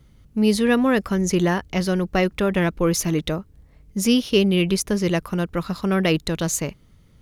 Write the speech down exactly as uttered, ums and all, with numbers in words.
মিজোৰামৰ এখন জিলা এজন উপায়ুক্তৰ দ্বাৰা পৰিচালিত, যি সেই নিৰ্দিষ্ট জিলাখনত প্ৰশাসনৰ দায়িত্বত আছে।